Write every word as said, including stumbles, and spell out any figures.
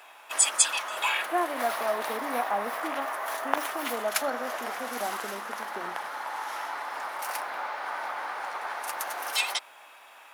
Cabe la coautoría adhesiva, que es cuando el acuerdo surge durante la ejecución.